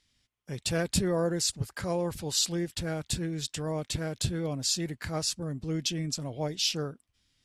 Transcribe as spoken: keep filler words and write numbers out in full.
A tattoo artist with colorful sleeve tattoos draw a tattoo on a seated customer in blue jeans and a white shirt.